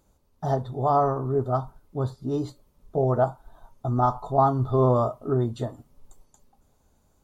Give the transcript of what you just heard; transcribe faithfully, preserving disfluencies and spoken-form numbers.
Adhwara River was the east border of Makwanpur region.